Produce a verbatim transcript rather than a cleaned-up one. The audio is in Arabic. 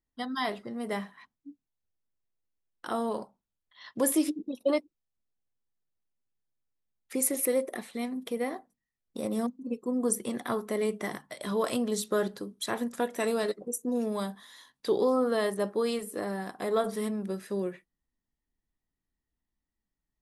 جمع الفيلم ده. اه. بصي في سلسلة في سلسلة أفلام كده، يعني هو ممكن يكون جزئين أو ثلاثة، هو انجلش برضو، مش عارفة انت اتفرجت عليه ولا لأ. اسمه To all the boys uh, I loved him before.